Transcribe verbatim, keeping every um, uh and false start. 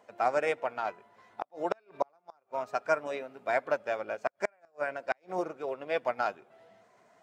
தவறே பண்ணாது. அப்போ உடல் பலமா இருக்கும். சர்க்கரை நோய் வந்து பயப்பட தேவையில்லை. சர்க்கரை எனக்கு ஐநூறுக்கு ஒண்ணுமே பண்ணாது.